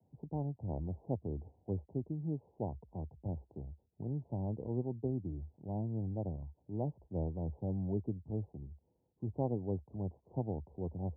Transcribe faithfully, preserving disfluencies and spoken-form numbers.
Once upon a time, a shepherd was taking his flock out to pasture when he found a little baby lying in a meadow, left there by some wicked person who thought it was too much trouble to look after.